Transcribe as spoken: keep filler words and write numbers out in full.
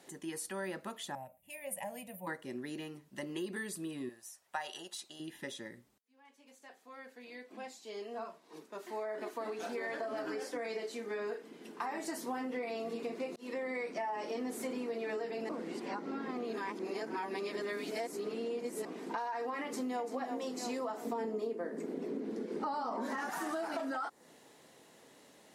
to the Astoria Bookshop, here is Ellie Dvorkin reading The Neighbor's Muse by H E Fisher. If you want to take a step forward for your question oh. before before we hear the lovely story that you wrote, I was just wondering, you can pick either uh, in the city when you were living there. Uh, I wanted to know what makes you a fun neighbor. Oh, absolutely not.